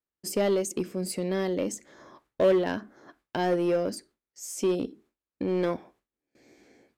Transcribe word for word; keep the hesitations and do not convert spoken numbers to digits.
sociales y funcionales. Hola, adiós, sí, no.